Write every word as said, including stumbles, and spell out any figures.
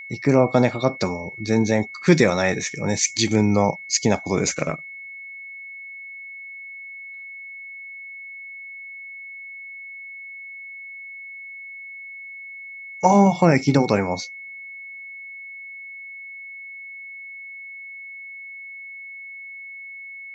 いくらお金かかっても全然苦ではないですけどね。自分の好きなことですから。ああ、はい、聞いたことあります。